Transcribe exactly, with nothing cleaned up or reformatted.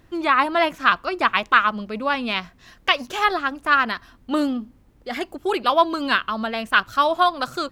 ย้ายแมลงสาบก็ย้ายตามมึงไปด้วยไงกับอีแค่ล้างจานอ่ะมึงอย่าให้กูพูดอีกแล้วว่ามึงอ่ะเอาแมลงสาบเข้าห้องแล้วคือ